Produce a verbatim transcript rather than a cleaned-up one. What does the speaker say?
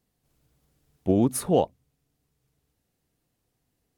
不错。